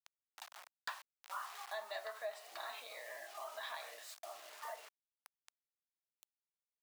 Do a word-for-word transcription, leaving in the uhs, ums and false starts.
I never pressed my hair on the highest on the blade.